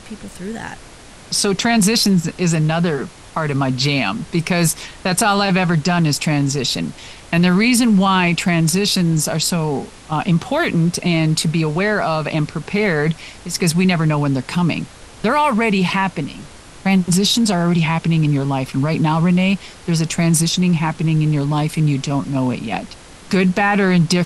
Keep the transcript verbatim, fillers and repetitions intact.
people through that. So transitions is another part of my jam, because that's all I've ever done is transition. And the reason why transitions are so uh, important and to be aware of and prepared is because we never know when they're coming. They're already happening. Transitions are already happening in your life. And right now, Renee, there's a transitioning happening in your life and you don't know it yet. Good, bad, or indifferent.